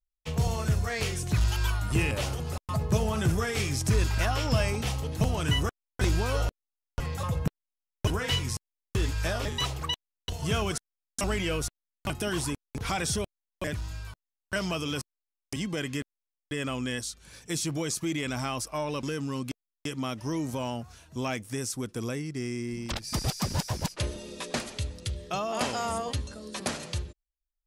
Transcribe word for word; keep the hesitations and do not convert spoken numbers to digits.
Born and raised. Yeah. Born and raised in L A. Born and raised. What? Raised in L A. Yo, it's radio on Thursday. How to show that grandmother listen. You better get in on this. It's your boy Speedy in the house. All up living room. Get, get my groove on like this with the ladies. Oh. Uh-oh.